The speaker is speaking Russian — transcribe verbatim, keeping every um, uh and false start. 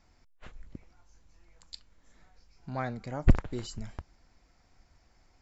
майнкрафт песня